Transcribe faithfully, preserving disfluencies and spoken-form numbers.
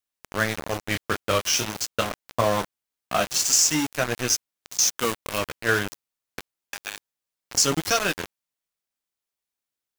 brain only productions dot com, uh, just to see kind of his scope of areas. So we kind of